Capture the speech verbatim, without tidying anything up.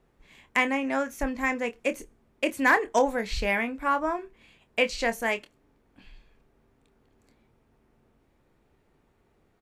And I know that sometimes, like, it's it's not an oversharing problem. It's just, like,